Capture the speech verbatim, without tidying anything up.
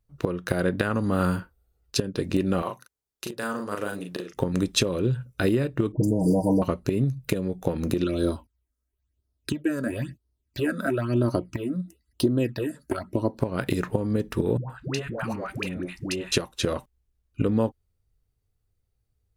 pol kare dano ma centegi nok ki dano ma rangi del komgi col aya twegi me aloka loka piny kemo komgi loyo. Ki bene pien aloka loka piny ki mede pa apoka poka i rwom me two tye kama gengi tye cok cok lumok